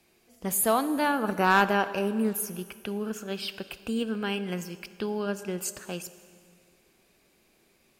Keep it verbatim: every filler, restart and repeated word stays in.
La sonda vargada ein ils victurs respectivamein las victuras dils treis